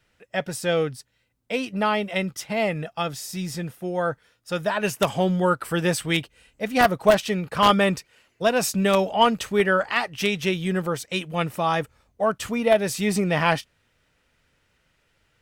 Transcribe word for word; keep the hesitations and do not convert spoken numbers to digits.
episodes eight, nine, and ten of season four. So that is the homework for this week. If you have a question, comment, let us know on Twitter at J J Universe eight one five or tweet at us using the hashtag